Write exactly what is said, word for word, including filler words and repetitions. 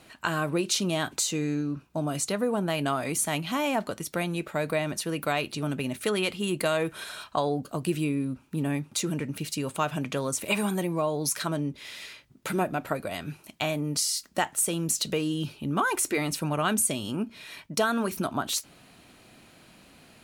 are reaching out to almost everyone they know saying, hey, I've got this brand new program. It's really great. Do you want to be an affiliate? Here you go. I'll I'll give you, you know, two hundred fifty dollars or five hundred dollars for everyone that enrolls. Come and promote my program. And that seems to be, in my experience from what I'm seeing, done with not much